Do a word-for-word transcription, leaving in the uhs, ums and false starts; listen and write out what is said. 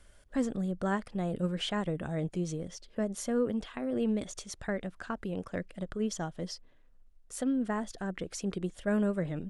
Presently a black night overshadowed our enthusiast, who had so entirely missed his part of copying clerk at a police office. Some vast object seemed to be thrown over him,